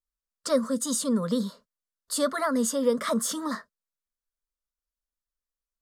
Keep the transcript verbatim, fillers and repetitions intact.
朕会继续努力，绝不让那些人看清了。